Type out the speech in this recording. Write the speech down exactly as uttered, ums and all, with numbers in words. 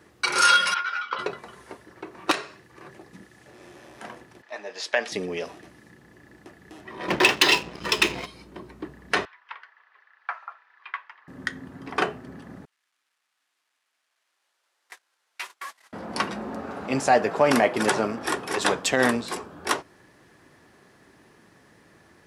And the dispensing wheel. Inside the coin mechanism is what turns